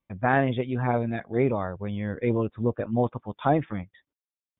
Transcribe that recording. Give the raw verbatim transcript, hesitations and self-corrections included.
advantage that you have in that radar when you're able to look at multiple time frames.